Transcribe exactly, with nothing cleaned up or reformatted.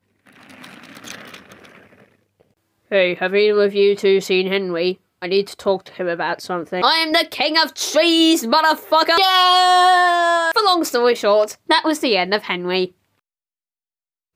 Hey, have either of you two seen Henry? I need to talk to him about something. I'm the king of trees, motherfucker! Yeah! For long story short, that was the end of Henry.